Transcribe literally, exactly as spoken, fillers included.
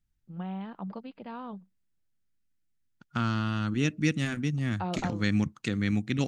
Ma á, ông có biết cái đó không? À, biết biết nha, biết nha. ờ Kiểu ờ về một kiểu về một cái đội